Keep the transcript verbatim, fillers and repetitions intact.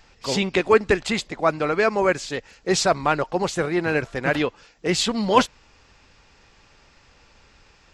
¿Cómo? Sin que cuente el chiste, cuando le vea moverse esas manos, cómo se ríe en el escenario, es un monstruo.